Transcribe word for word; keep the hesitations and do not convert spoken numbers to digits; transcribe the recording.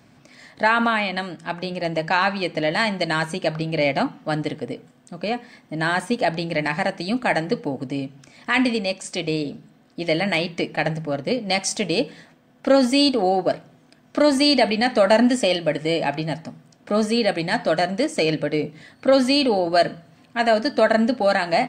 ராமாயணம் அப்படிங்கிற அந்த காவியத்துலலாம் இந்த நாசிக் அப்படிங்கிற இடம் வந்திருக்குது. ஓகே, இந்த நாசிக் அப்படிங்கிற நகரத்தையும் கடந்து போகுது. அண்ட் தி நெக்ஸ்ட் டே, இதெல்லாம் நைட்டு கடந்து போகிறது. Next day proceed over. Proceed அப்படின்னா தொடர்ந்து செயல்படுது அப்படின்னு அர்த்தம். ப்ரொசீட் அப்படின்னா தொடர்ந்து செயல்படு. ப்ரொசீட் ஓவர் அதாவது தொடர்ந்து போகிறாங்க.